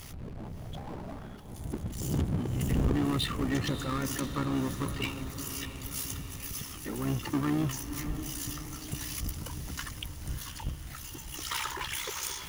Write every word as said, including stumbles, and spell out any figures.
Podemos Julia se acaba de tapar un bocote. Qué buen tamaño.